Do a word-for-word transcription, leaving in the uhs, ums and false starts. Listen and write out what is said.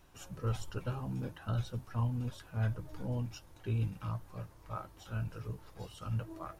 Brustedom: It has a brownish head, bronze-green upper parts and rufous underparts.